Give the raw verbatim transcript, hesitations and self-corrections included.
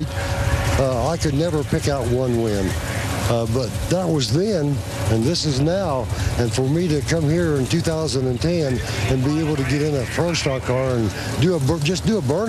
Uh, I could never pick out one win. Uh, but that was then, and this is now. And for me to come here in two thousand ten and be able to get in a Pro Stock car and do a just do a burn